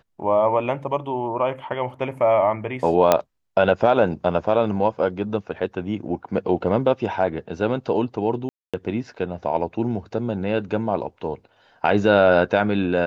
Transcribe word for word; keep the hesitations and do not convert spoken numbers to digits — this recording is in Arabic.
و- ولا انت برضو رأيك حاجة مختلفة عن باريس؟ هو انا فعلا انا فعلا موافقك جدا في الحته دي، وكم... وكمان بقى في حاجه زي ما انت قلت برضو. باريس كانت على طول مهتمه ان هي تجمع الابطال، عايزه تعمل